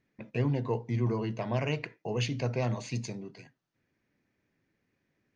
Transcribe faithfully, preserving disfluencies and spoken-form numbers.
Ehuneko hirurogeita hamarrek obesitatea nozitzen dute.